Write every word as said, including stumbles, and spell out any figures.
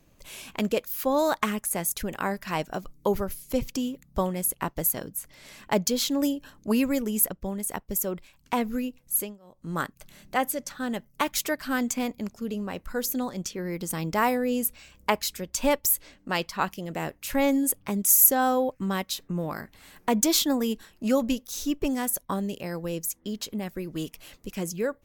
and get full access to an archive of over fifty bonus episodes. Additionally, we release a bonus episode every single month. That's a ton of extra content, including my personal interior design diaries, extra tips, my talking about trends, and so much more. Additionally, you'll be keeping us on the airwaves each and every week because you're